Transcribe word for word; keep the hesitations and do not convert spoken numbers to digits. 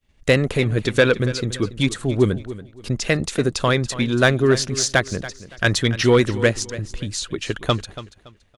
Then came her development into a beautiful woman, content for the time to be languorously stagnant and to enjoy the rest and peace which had come to her.